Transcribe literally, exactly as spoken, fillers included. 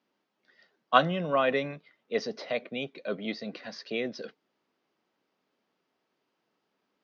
Onion writing is a technique of using cascades of